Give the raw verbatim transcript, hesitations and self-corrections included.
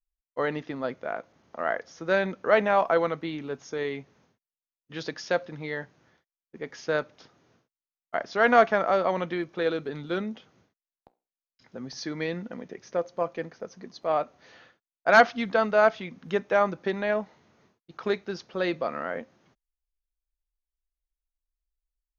or anything like that. All right, so then right now I want to be, let's say, just accept in here, like accept. All right, so right now I can I, I want to do play a little bit in Lund. Let me zoom in and we take Stadsbacken because that's a good spot. And after you've done that, if you get down the pin nail, you click this play button, right?